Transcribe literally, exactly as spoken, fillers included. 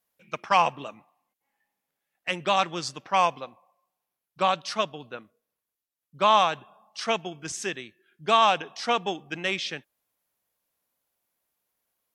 the problem. And God was the problem. God troubled them. God troubled the city. God troubled the nation.